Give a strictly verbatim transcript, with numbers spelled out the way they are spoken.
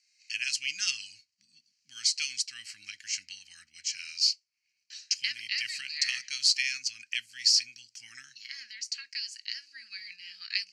And as we know, we're a stone's throw from Lankershim Boulevard, which has twenty Ev- different taco stands on every single corner. Yeah, there's tacos everywhere now. I